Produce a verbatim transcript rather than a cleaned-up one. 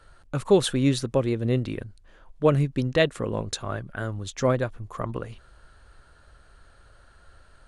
Of course, we used the body of an Indian, one who'd been dead for a long time and was dried up and crumbly.